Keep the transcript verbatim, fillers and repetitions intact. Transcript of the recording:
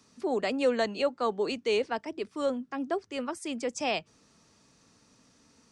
Phủ đã nhiều lần yêu cầu Bộ Y tế và các địa phương tăng tốc tiêm vaccine cho trẻ.